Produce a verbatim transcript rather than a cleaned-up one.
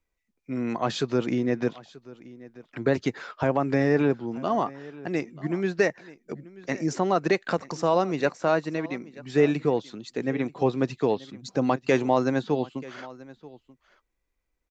Hmm, aşıdır, iğnedir. Belki hayvan deneleriyle bulundu ama hani günümüzde e, yani insanlığa direkt katkı sağlamayacak, sadece ne bileyim güzellik olsun, işte ne bileyim kozmetik olsun, işte makyaj malzemesi olsun.